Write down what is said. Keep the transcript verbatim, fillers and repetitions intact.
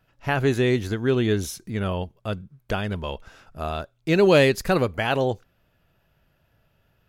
half his age that really is, you know, a dynamo. Uh, in a way, it's kind of a battle